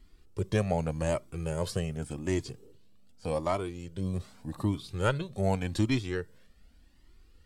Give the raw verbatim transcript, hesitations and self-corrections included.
put them on the map, and now I'm saying as a legend. So a lot of these new recruits, and I knew going into this year,